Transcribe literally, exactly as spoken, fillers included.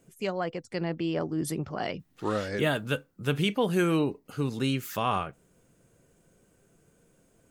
feel like it's going to be a losing play. Right. Yeah. The the people who who leave Fox